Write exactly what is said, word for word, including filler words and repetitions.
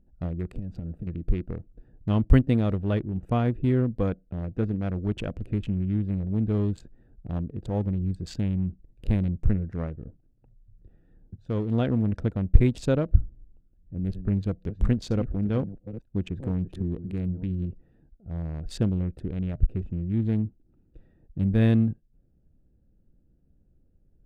uh, your CanSon Infinity paper. Now I'm printing out of Lightroom five here, but uh, it doesn't matter which application you're using in Windows. Um, it's all going to use the same Canon printer driver. So in Lightroom, I'm going to click on Page Setup, and this brings up the Print Setup window, which is going to, again, be uh, similar to any application you're using. And then